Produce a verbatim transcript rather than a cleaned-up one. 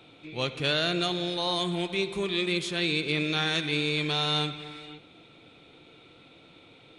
وكان الله بكل شيء عليما.